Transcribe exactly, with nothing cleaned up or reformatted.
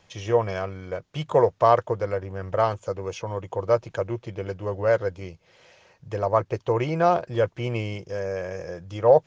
precisione al piccolo parco della Rimembranza dove sono ricordati i caduti delle due guerre di, della Val Pettorina, gli alpini eh, di Rocca